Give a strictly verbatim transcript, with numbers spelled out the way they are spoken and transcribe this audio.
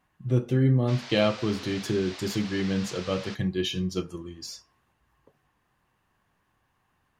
The three-month gap was due to disagreements about the conditions of the lease.